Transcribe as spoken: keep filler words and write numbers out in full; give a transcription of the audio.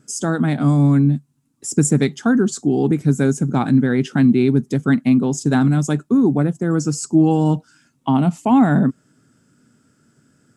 start my own specific charter school because those have gotten very trendy with different angles to them. And I was like, ooh, what if there was a school on a farm?